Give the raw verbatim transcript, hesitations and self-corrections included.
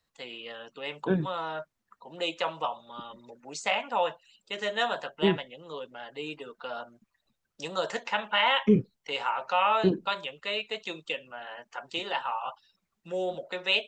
thì, ờ, tụi em cũng, Ừm. ơ, cũng đi trong vòng, ờ, một buổi sáng thôi. Chứ thế nếu mà thật ra Ừm. mà những người mà đi được, ờ những người thích khám phá á, Ừm. thì họ có Ừm. có những cái cái chương trình mà thậm chí là họ mua một cái vé